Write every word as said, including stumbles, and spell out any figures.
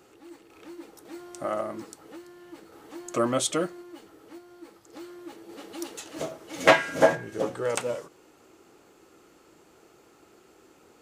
um, thermistor. Let me go grab that.